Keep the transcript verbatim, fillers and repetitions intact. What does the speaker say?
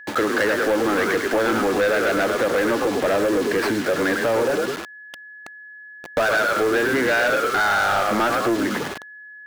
creo que haya forma de que puedan volver a ganar terreno comparado a lo que es internet ahora, para poder llegar a más público.